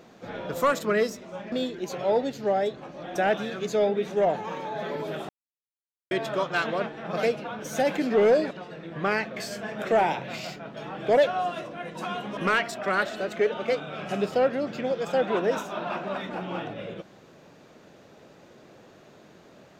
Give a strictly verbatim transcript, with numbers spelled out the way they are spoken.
The first one is, Mummy is always right, Daddy is always wrong. Good, you got that one. Okay, second rule, Max crash. Got it? Max crash, that's good. Okay, and the third rule, do you know what the third rule is?